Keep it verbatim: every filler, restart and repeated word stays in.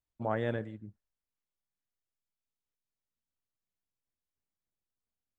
معينة دي دي